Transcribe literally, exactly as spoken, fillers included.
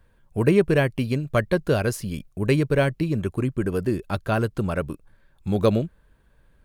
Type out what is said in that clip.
உடைய பிராட்டியின் பட்டத்து அரசியை உடைய பிராட்டி என்று குறிப்பிடுவது அக்காலத்து மரபு. முகமும்